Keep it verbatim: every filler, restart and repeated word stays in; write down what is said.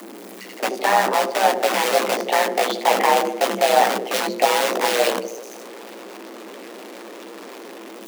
The star also represented the starfish that guides the sailor through storms and reefs.